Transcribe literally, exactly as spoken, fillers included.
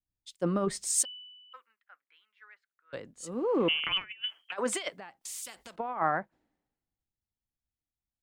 the most potent of dangerous goods. Ooh. That was it. That set the bar.